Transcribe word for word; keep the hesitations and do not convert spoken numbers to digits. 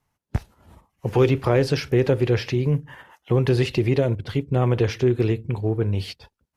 Obwohl die Preise später wieder stiegen, lohnte sich die Wiederinbetriebnahme der stillgelegten Grube nicht.